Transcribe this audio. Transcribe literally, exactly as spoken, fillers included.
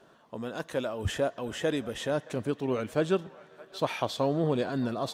ومن أكل أو أو شرب شاكا في طلوع الفجر صح صومه، لأن الأصل